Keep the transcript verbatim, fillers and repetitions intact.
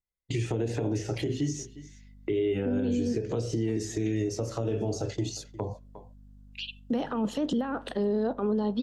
qu'il fallait faire des sacrifices. Et euh, oui. je sais pas si c'est, ça sera les bons sacrifices ou pas. Ben, en fait, là, euh, à mon avis,